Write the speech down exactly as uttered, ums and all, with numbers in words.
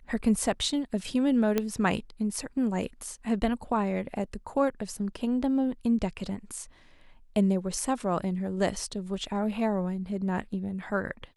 her conception of human motives might, in certain lights, have been acquired at the court of some kingdom in decadence, and there were several in her list of which our heroine had not even heard.